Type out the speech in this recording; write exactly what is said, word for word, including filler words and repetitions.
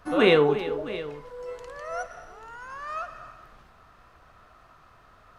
Will.